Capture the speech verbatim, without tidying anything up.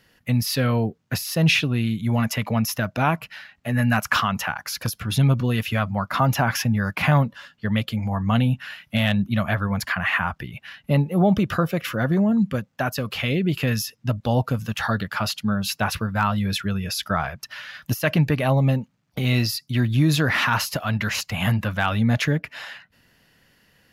And so essentially you want to take one step back, and then that's contacts. Because presumably if you have more contacts in your account, you're making more money, and you know everyone's kind of happy. And it won't be perfect for everyone, but that's okay, because the bulk of the target customers, that's where value is really ascribed. The second big element is your user has to understand the value metric.